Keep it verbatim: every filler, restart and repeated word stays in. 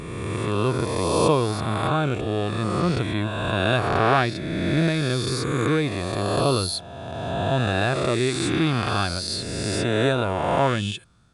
I'm all in front of you. Right, you may notice a gradient in colors. On the left are the extreme climates, yellow, orange,